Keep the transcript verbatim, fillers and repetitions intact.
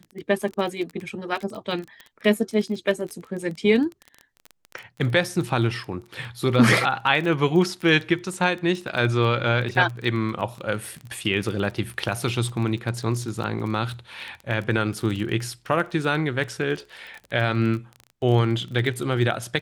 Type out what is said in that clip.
sich besser quasi, wie du schon gesagt hast, auch dann pressetechnisch besser zu präsentieren? Im besten Falle schon. So das eine Berufsbild gibt es halt nicht. Also äh, ich ja. habe eben auch äh, viel so relativ klassisches Kommunikationsdesign gemacht, äh, bin dann zu U X Product Design gewechselt ähm, und da gibt es immer wieder Aspekte,